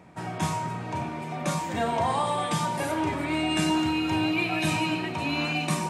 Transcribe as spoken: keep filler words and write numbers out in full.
No autumn breeze